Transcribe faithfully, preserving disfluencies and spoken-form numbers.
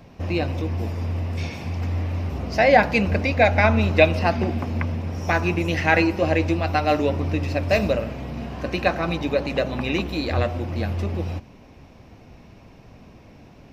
Itu yang cukup. Saya yakin ketika kami jam satu pagi dini hari itu hari Jumat tanggal dua puluh tujuh September, ketika kami juga tidak memiliki alat bukti yang cukup,